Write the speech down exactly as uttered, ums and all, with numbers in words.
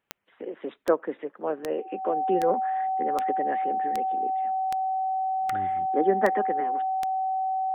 ese stock ese como de continuo, tenemos que tener siempre un equilibrio. Uh-huh. Y hay un dato que me gusta.